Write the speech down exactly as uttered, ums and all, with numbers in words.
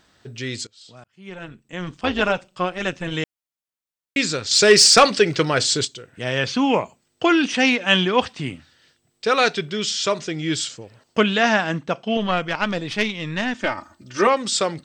Jesus. وأخيرا انفجرت قائلة Jesus, say something to my sister. يا يسوع قل شيئا لأختي. Tell her to do something useful. قل لها أن تقوم بعمل شيء نافع. Drum some